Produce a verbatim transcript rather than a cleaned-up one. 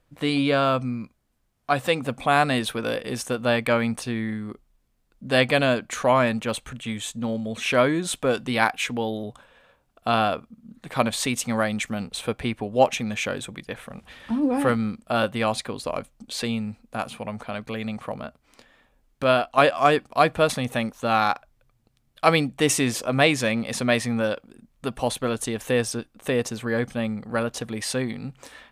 the um, I think the plan is with it is that they're going to they're gonna try and just produce normal shows, but the actual uh, the kind of seating arrangements for people watching the shows will be different. Oh, right. From uh, the articles that I've seen, that's what I'm kind of gleaning from it. But I, I, I personally think that, I mean, this is amazing. It's amazing that the possibility of theatres theatres reopening relatively soon.